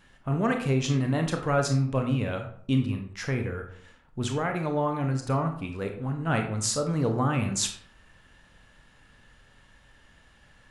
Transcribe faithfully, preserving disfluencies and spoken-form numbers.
On one occasion, an enterprising Baniya, Indian trader, was riding along on his donkey late one night when suddenly a lion